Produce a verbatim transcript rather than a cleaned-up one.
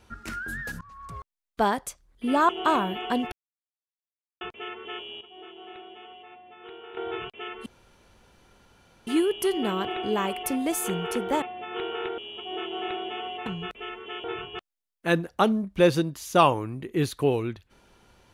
but love are un You do not like to listen to them. An unpleasant sound is called